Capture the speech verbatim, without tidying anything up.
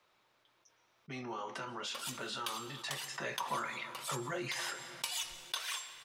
Meanwhile, Damrus and Bazan detect their quarry, a wraith.